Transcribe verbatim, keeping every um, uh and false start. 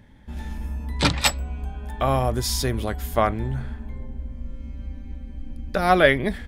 Oh, this seems like fun. Darling.